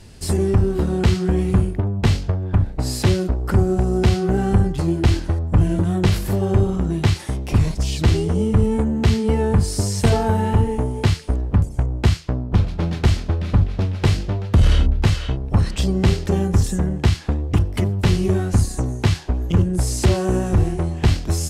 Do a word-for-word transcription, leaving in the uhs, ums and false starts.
Silvery circle around you when I'm falling. Catch me in your sight. Watching you dancing, it could be us inside the